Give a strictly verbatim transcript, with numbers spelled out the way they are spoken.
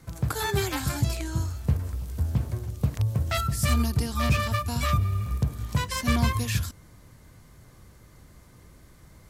Comme à la radio. Ça ne dérangera pas. Ça n'empêchera